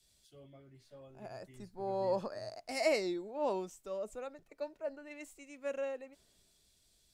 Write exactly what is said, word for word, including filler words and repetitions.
Insomma, con i soldi. Eh, tipo... Ehi, hey, wow, sto solamente comprando dei vestiti per le mie...